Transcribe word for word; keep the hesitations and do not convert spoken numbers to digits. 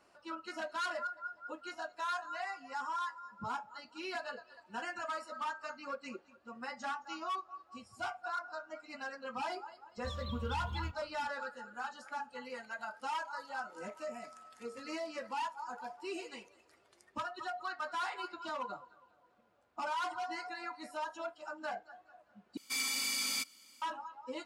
कि उनकी सरकार है, उनकी सरकार ने यहाँ बात नहीं की। अगर नरेंद्र भाई से बात करनी होती तो मैं जानती हूँ कि सब काम करने के लिए नरेंद्र भाई जैसे गुजरात के लिए तैयार है वैसे राजस्थान के लिए लगातार तैयार रहते हैं, इसलिए ये बात अटकती ही नहीं। परंतु जब कोई बताए नहीं तो क्या होगा। और आज मैं देख रही हूँ कि सांचौर के अंदर एक